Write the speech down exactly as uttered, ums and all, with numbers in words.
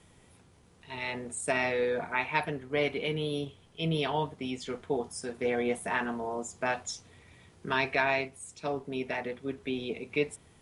And so I haven't read any any of these reports of various animals, but my guides told me that it would be a good